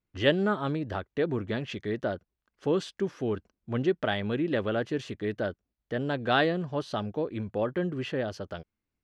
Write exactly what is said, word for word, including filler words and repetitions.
जेन्ना आमी धाकट्या भुरग्यांक शिकयतात, फस्ट टू फोर्थ, म्हणजे प्रायमरी लॅव्हलाचेर शिकयतात, तेन्ना गायन हो सामको इम्पॉर्टंट विशय आसा तांकां.